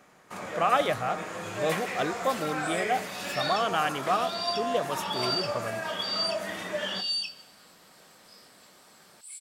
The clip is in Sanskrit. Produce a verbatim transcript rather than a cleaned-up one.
प्रायः बहु अल्पमूल्येन समानानि वा तुल्यवस्तूनि भवन्ति।